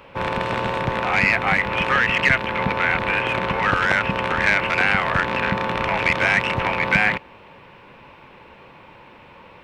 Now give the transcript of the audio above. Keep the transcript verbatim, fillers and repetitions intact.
I, I was very skeptical about this. The porter asked for half an hour to call me back. He called me back.